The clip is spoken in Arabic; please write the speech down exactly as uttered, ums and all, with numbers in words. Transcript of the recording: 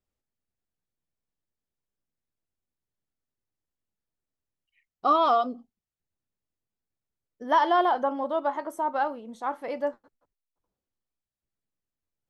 اه. لا لا لا، ده الموضوع بقى حاجة صعبة قوي، مش عارفة ايه ده.